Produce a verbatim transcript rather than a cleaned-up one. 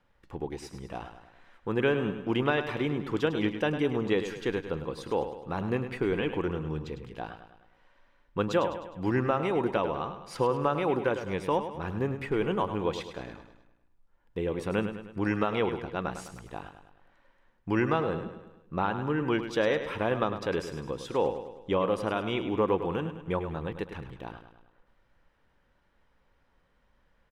짚어보겠습니다. 오늘은 우리말 달인 도전 일 단계 문제에 출제됐던 것으로 맞는 표현을 고르는 문제입니다. 먼저 물망에 오르다와 선망에 오르다 중에서 맞는 표현은 어느 것일까요? 네, 여기서는 물망에 오르다가 맞습니다. 물망은 만물 물자에 발할 망자를 쓰는 것으로 여러 사람이 우러러보는 명망을 뜻합니다.